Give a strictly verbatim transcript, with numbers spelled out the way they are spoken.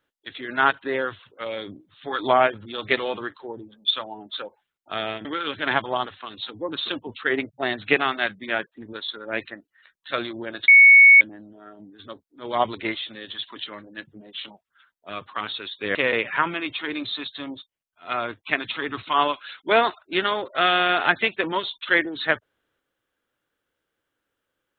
If you're not there uh, for it live, you'll get all the recordings and so on. So uh, we're really going to have a lot of fun. So go to Simple Trading Plans, get on that V I P list so that I can tell you when it's and then um, there's no, no obligation there, just put you on an informational uh, process there. Okay, how many trading systems uh, can a trader follow? Well, you know, uh, I think that most traders have